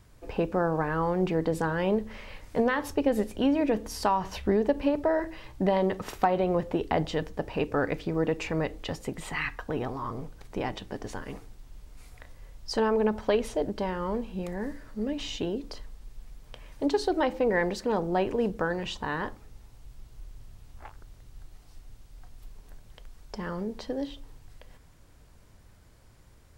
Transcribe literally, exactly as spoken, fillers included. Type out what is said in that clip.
paper around your design. And that's because it's easier to saw through the paper than fighting with the edge of the paper if you were to trim it just exactly along the edge of the design. So now I'm going to place it down here on my sheet. And just with my finger, I'm just going to lightly burnish that down to the